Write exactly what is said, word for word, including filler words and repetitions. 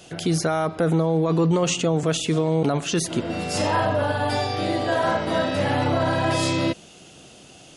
I za pewną łagodnością właściwą nam wszystkim.